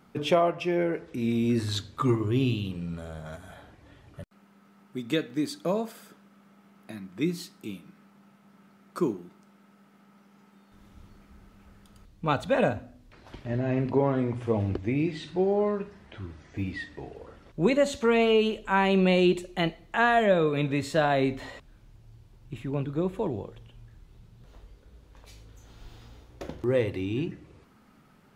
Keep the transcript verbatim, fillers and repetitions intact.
The charger is green. We get this off and this in. Cool. Much better. And I'm going from this board to this board. With a spray I made an arrow in this side if you want to go forward. Ready?